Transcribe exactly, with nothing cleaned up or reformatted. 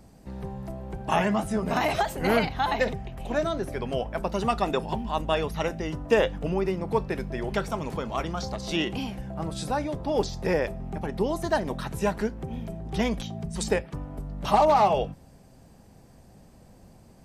映えますよね。映えますね。はい。これなんですけども、やっぱ田島館で販売をされていて思い出に残ってるっていうお客様の声もありましたし、ええ、あの取材を通してやっぱり同世代の活躍、うん、元気、そしてパワーを